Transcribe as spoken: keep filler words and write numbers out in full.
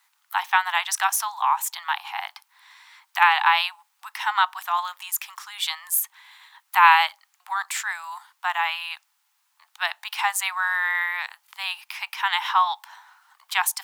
I found that I just got so lost in my head that I would come up with all of these conclusions that weren't true, but I, but because they were, they could kind of help justify